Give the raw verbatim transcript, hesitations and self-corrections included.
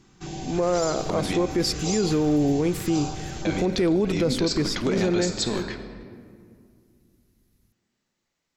uma, a sua pesquisa, ou enfim, o conteúdo da sua pesquisa, né?